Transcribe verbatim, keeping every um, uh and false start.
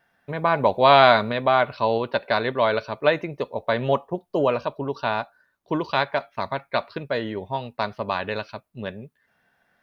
แม่บ้านบอกว่า แม่บ้านเขาจัดการเรียบร้อยแล้วครับ ไล่จิ้งจกออกไปหมดทุกตัวแล้วครับคุณลูกค้า คุณลูกค้ากะ สามารถกลับขึ้นไปอยู่ห้องตามสบายได้แล้วครับ เหมือน